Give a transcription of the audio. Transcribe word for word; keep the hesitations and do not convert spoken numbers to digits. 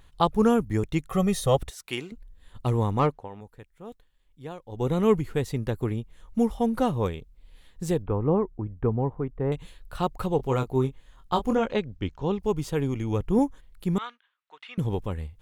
আপোনাৰ ব্যতিক্ৰমী soft skill আৰু আমাৰ কৰ্মক্ষেত্ৰত ইয়াৰ অৱদানৰ বিষয়ে চিন্তা কৰি মোৰ শংকা হয় যে দলৰ উদ্যমৰ সৈতে খাপ খাব পৰাকৈ আপোনাৰ এক বিকল্প বিচাৰি উলিওৱাটো কিমান কঠিন হ'ব পাৰে।